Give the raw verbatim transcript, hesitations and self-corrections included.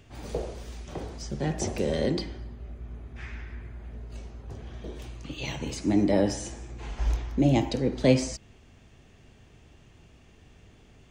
So that's good. But yeah, these windows may have to replace